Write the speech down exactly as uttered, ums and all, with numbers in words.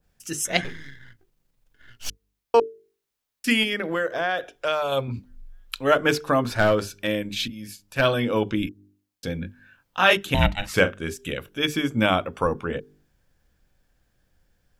to say. So, scene, we're at um, we're at Miss Crump's house, and she's telling Opie, "Listen, I can't accept this gift. This is not appropriate."